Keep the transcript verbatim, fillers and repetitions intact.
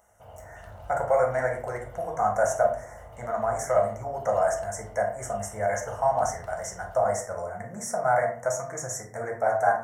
Aika paljon meilläkin kuitenkin puhutaan tästä nimenomaan Israelin juutalaisten ja sitten islamistijärjestö Hamasin välisinä taisteluina. Niin missä määrin tässä on kyse sitten ylipäätään